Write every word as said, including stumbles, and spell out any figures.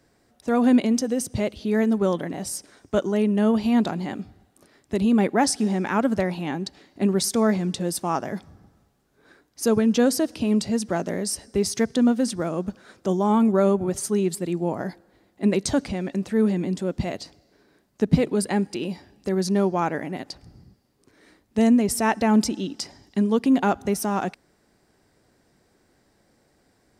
Throw him into this pit here in the wilderness, but lay no hand on him, that he might rescue him out of their hand and restore him to his father." So when Joseph came to his brothers, they stripped him of his robe, the long robe with sleeves that he wore, and they took him and threw him into a pit. The pit was empty, there was no water in it. Then they sat down to eat, and looking up they saw a